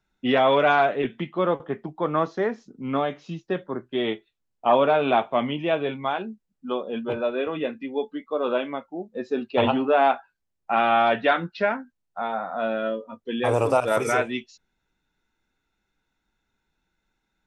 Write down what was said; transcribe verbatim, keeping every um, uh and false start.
Y ahora el Pícoro que tú conoces no existe porque ahora la familia del mal, lo, el verdadero y antiguo Pícoro Daimaku, es el que Ajá. ayuda a Yamcha a, a, a pelear a contra Radix.